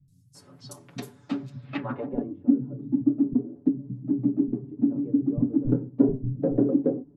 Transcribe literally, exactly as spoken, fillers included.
Like a game show host. I'll get a job as a